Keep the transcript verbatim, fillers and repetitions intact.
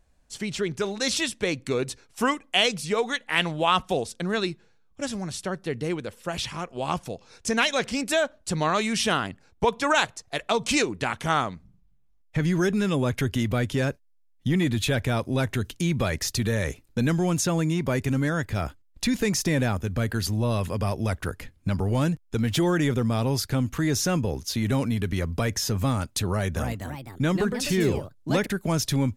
It's featuring delicious baked goods, fruit, eggs, yogurt, and waffles. And really, who doesn't want to start their day with a fresh, hot waffle? Tonight, La Quinta, tomorrow you shine. Book direct at L Q dot com. Have you ridden an electric e-bike yet? You need to check out Lectric E-Bikes today, the number one selling e-bike in America. Two things stand out that bikers love about Lectric. Number one, the majority of their models come pre-assembled, so you don't need to be a bike savant to ride them. Ride them. Ride them. Number, Number two, two, Lectric wants to